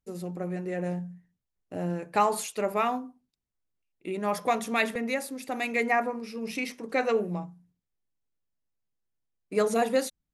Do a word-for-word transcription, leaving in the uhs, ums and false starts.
ou para vender uh, calços de travão. E nós, quantos mais vendêssemos, também ganhávamos um X por cada uma. E eles às vezes